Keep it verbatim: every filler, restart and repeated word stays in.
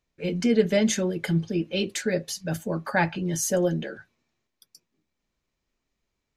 It did eventually complete eight trips before cracking a cylinder.